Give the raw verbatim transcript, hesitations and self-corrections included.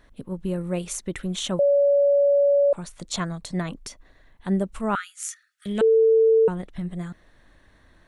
It will be a race between show across the channel tonight, and the prize, the Scarlet Pimpernel.